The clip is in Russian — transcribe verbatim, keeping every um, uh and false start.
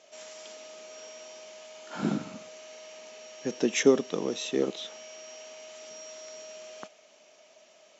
Это чертово сердце.